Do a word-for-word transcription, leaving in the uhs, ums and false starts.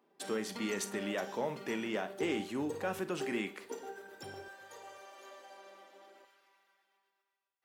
στο sbs.com.au κάθετος Greek.